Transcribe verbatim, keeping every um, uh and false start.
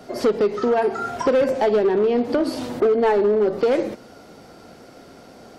Se efectúan tres allanamientos, una en un hotel.